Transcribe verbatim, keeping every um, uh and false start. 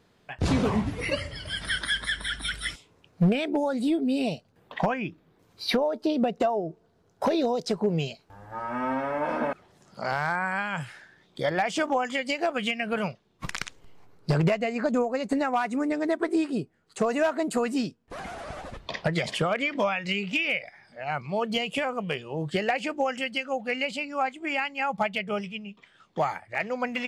मैं बोल रही हूँ मैं होई सोच ही बताओ कोई हो सकूँ मैं आ क्या शो बोल रहे थे बजे न करूँ जगदादाजी को दो गजे तना आवाज में नगने पति की छोजी वाकन छोजी अच्छा छोजी बोल रही की मुँह देखियो कि भाई वो केला शो बोल रहे थे को केले से की आवाज भी यहाँ यहाँ फाटे टोल की नहीं वाह रानू मंडल